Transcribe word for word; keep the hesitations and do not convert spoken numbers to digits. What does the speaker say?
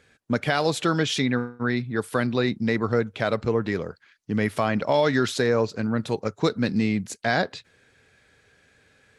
McAllister Machinery, your friendly neighborhood Caterpillar dealer. You may find all your sales and rental equipment needs at